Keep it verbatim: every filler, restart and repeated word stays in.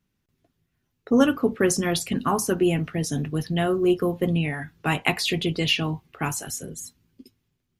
Political prisoners can also be imprisoned with no legal veneer by extrajudicial processes.